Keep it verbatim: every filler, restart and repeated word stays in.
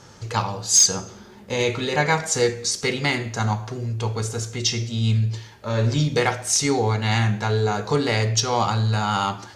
caos. E le ragazze sperimentano appunto questa specie di uh, liberazione dal collegio alla